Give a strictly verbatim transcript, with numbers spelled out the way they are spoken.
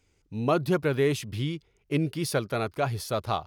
مدھیہ پردیش بھی ان کی سلطنت کا حصہ تھا۔